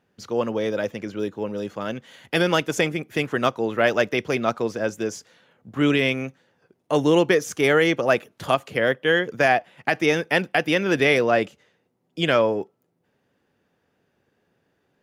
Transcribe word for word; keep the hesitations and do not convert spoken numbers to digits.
go in a way that I think is really cool and really fun. And then like the same thing thing for Knuckles, right? Like they play Knuckles as this brooding, a little bit scary, but like tough character that at the end, end at the end of the day, like, you know,